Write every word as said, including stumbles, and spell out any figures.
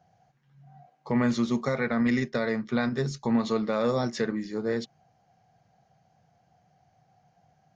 Comenzó su carrera militar en Flandes como soldado al servicio de España.